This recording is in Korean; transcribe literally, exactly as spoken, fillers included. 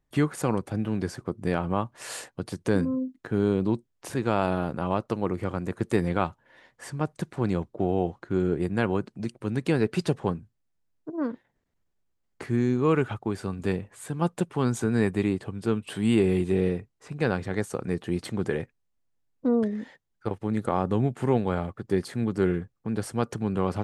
기억상으로 단종됐을 건데 아마 어쨌든 음, 그 노트가 나왔던 걸로 기억하는데 그때 내가 스마트폰이 없고 그 옛날 뭐, 느, 뭐 느낌인데 피처폰 음, 그거를 갖고 있었는데 스마트폰 쓰는 애들이 점점 주위에 이제 생겨나기 시작했어. 내 주위 친구들의. 음. 그래서 보니까 아, 너무 부러운 거야. 그때 친구들 혼자 스마트폰 들어가서